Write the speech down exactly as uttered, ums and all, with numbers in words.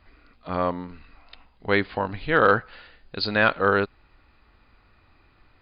um, waveform here is an or